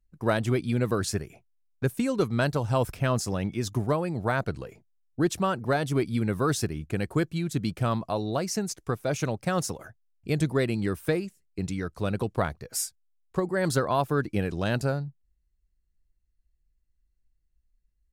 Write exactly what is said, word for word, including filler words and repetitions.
Graduate University. The field of mental health counseling is growing rapidly. Richmont Graduate University can equip you to become a licensed professional counselor, integrating your faith into your clinical practice. Programs are offered in Atlanta,